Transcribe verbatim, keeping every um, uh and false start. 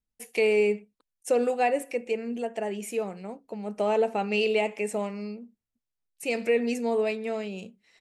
que son lugares que tienen la tradición, ¿no? Como toda la familia, que son siempre el mismo dueño y